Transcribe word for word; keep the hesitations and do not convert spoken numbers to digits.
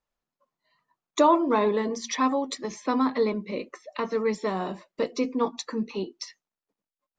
Don Rowlands travelled to the Summer Olympics as a reserve but did not compete.